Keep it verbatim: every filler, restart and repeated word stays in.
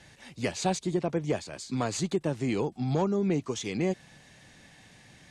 Για σας και για τα παιδιά σας. Μαζί και τα δύο μόνο με είκοσι εννέα...